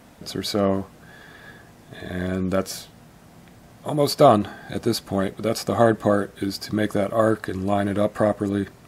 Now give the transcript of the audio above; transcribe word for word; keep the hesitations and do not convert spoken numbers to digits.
or so, and that's almost done at this point. But that's the hard part, is to make that arc and line it up properly.